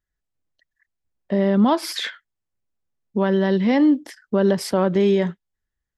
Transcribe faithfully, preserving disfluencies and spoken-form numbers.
آه، مصر ولا الهند ولا السعودية؟